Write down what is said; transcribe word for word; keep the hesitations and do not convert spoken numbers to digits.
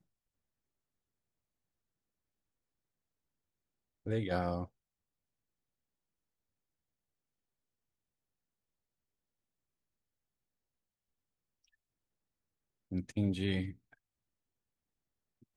Legal. Entendi.